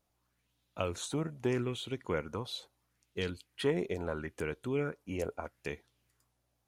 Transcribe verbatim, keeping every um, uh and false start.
Al sur de los recuerdos, el Che en la literatura y el arte.